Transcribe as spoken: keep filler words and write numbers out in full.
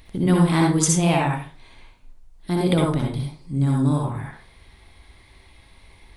but no hand was there, and it opened no more.